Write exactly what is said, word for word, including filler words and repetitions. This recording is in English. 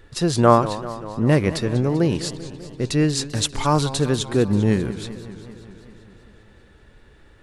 It is not negative in the least. It is as positive as good news.